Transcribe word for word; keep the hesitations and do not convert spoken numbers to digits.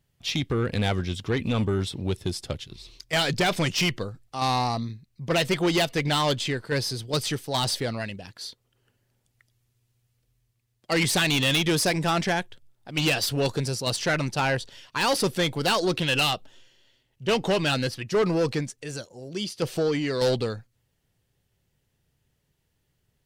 cheaper and averages great numbers with his touches. Yeah, definitely cheaper. Um, but I think what you have to acknowledge here, Chris, is what's your philosophy on running backs? Are you signing any to a second contract? I mean, yes, Wilkins has less tread on the tires. I also think, without looking it up, don't quote me on this, but Jordan Wilkins is at least a full year older